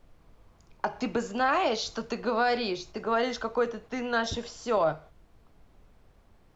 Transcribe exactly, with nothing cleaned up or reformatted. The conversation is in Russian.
А ты бы знаешь, что ты говоришь? Ты говоришь какой-то ты наше все.